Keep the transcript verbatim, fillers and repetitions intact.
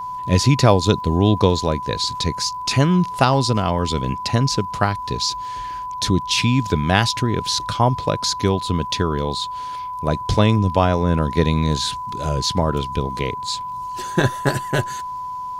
As he tells it, the rule goes like this. It takes ten thousand hours of intensive practice to achieve the mastery of complex skills and materials like playing the violin or getting as uh, smart as Bill Gates.